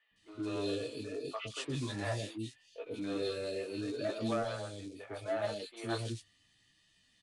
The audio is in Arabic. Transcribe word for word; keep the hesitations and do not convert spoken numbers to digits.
ال- ال- التصوير النهائي، ال- ال- الألوان، الدهانات فيها.